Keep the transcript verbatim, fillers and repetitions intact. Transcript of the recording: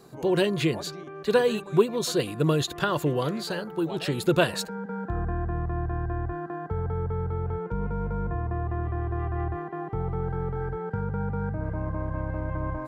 Bought engines. Today we will see the most powerful ones and we will choose the best.